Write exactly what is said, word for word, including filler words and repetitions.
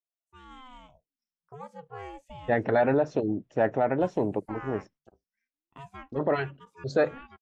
¿Cómo se puede decir? Que aclare el asunto, que aclare el asunto, ¿cómo que es? No, pero usted,